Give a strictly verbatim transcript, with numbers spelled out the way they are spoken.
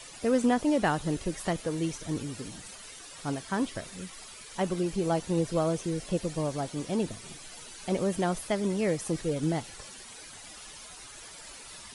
There was nothing about him to excite the least uneasiness. On the contrary, I believed he liked me as well as he was capable of liking anybody, and it was now seven years since we had met.